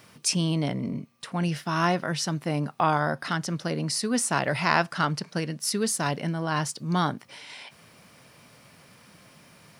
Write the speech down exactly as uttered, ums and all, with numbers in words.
eighteen and twenty-five or something are contemplating suicide or have contemplated suicide in the last month.